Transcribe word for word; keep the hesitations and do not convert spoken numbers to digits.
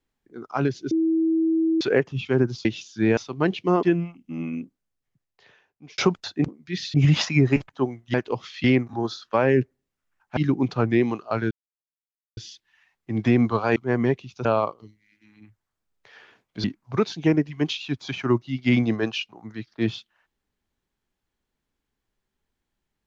Alles ist so älter ich werde, das ich sehr so manchmal ein Schubs in ein bisschen die richtige Richtung, die halt auch gehen muss, weil viele Unternehmen und alles in dem Bereich, mehr merke ich, dass da ähm, sie benutzen gerne die menschliche Psychologie gegen die Menschen, um wirklich